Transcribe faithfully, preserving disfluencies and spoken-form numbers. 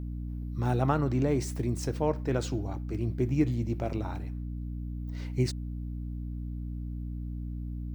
ma la mano di lei strinse forte la sua per impedirgli di parlare. E